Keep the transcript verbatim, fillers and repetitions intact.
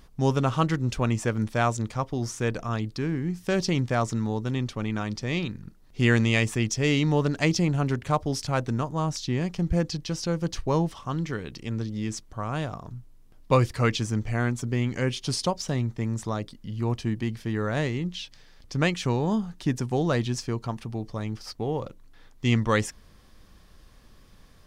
More than one hundred twenty-seven thousand couples said I do, thirteen thousand more than in twenty nineteen. Here in the A C T, more than eighteen hundred couples tied the knot last year compared to just over twelve hundred in the years prior. Both coaches and parents are being urged to stop saying things like, "You're too big for your age," to make sure kids of all ages feel comfortable playing sport. The Embrace